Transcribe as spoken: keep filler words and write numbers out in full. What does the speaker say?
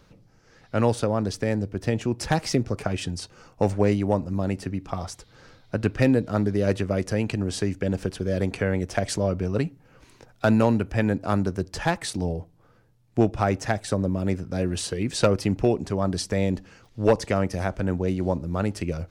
and also understand the potential tax implications of where you want the money to be passed. A dependent under the age of eighteen can receive benefits without incurring a tax liability. A non-dependent under the tax law will pay tax on the money that they receive. So it's important to understand what's going to happen and where you want the money to go.